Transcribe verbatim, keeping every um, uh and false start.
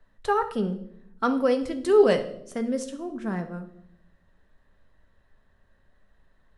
Talking. I'm going to do it, said Mister Hoopdriver.